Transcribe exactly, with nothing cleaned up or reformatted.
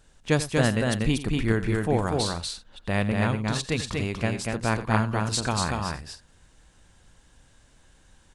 Just then its peak appeared before us, standing out distinctly against the background of the skies.